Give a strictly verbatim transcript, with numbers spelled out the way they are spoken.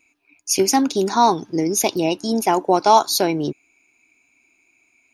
小心健康，亂食嘢煙酒過多，睡眠